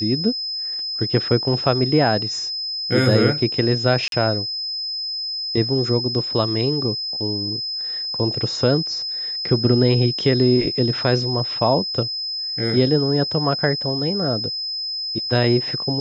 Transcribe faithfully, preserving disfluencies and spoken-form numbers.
ido, porque foi com familiares. E daí o Aham. que que eles acharam? Teve um jogo do Flamengo com, contra o Santos, que o Bruno Henrique ele, ele faz uma falta e Ah, ele não ia tomar cartão nem nada. E daí ficou